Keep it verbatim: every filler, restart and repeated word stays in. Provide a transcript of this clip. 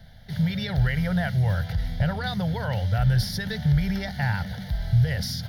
Media Radio Network and around the world on the Civic Media app. This